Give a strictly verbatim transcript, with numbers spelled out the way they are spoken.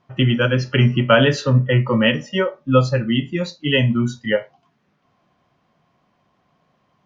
Las actividades principales son el comercio, los servicios y la industria.